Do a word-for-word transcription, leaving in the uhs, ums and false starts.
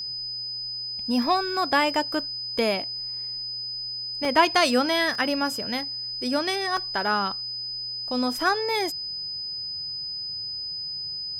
日本の大学ってで大体よねんありますよね。でよねんあったらこのさんねん